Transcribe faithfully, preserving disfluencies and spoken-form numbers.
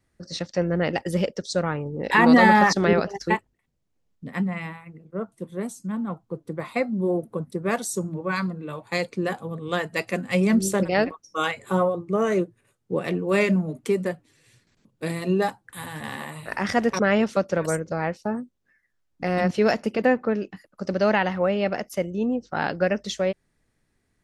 اكتشفت ان انا لا زهقت بسرعة، يعني الموضوع ما انا خدش معايا وقت طويل. انا جربت الرسم، انا وكنت بحبه وكنت برسم وبعمل لوحات. لا والله ده كان ايام ثانوي بجد. والله، اه والله، والوان وكده. آه لا آه اخدت معايا حبيت فترة الرسم. برضو، عارفة. آه في وقت كده كل كنت بدور على هواية بقى تسليني، فجربت شوية